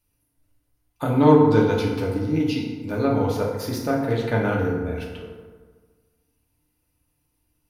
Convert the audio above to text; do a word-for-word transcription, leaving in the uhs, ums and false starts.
A nord della città di Liegi, dalla Mosa si stacca il canale Alberto.